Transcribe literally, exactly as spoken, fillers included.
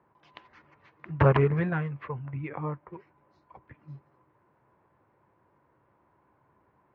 The railway line from D R to Upping.